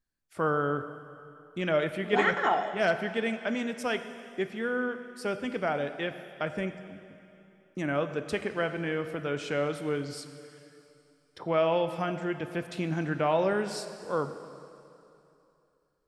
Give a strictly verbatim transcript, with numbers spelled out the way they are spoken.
for, you know, if you're getting, wow. a, yeah, if you're getting, I mean, it's like, if you're, so think about it. If I think, you know, the ticket revenue for those shows was twelve hundred to fifteen hundred dollars, or